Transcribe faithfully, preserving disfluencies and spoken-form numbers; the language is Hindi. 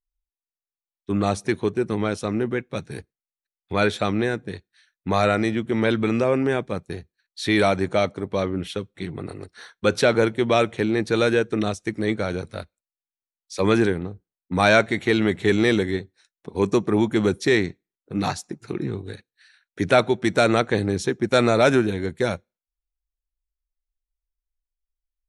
तुम नास्तिक होते तो हमारे सामने बैठ पाते, हमारे सामने आते, महारानी जी के महल वृंदावन में आ पाते। श्री राधिका कृपा बिन सब की मनाना। बच्चा घर के बाहर खेलने चला जाए तो नास्तिक नहीं कहा जाता, समझ रहे हो ना। माया के खेल में खेलने लगे हो तो प्रभु के बच्चे ही, तो नास्तिक थोड़ी हो गए। पिता को पिता ना कहने से पिता नाराज हो जाएगा क्या?